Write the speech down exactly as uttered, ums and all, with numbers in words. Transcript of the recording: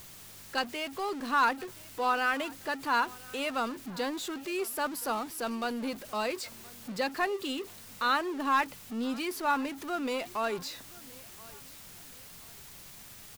कतेको घाट पौराणिक कथा एवं जनश्रुति सबसँ सम्बन्धित अछि जखन कि आन घाट निजी स्वामित्वमे अछि।